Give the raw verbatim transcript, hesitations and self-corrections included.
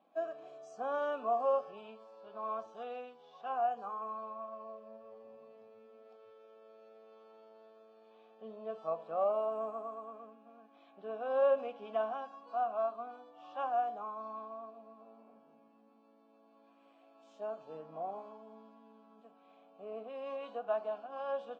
Saint-Maurice dans ses chalands. Le fantôme de Mekinac par un chaland, chargé de monde et de bagages